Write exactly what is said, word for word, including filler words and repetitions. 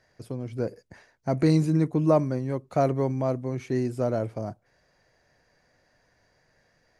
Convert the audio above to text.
Sonuçta ha, benzinli kullanmayın, yok karbon marbon şeyi zarar falan.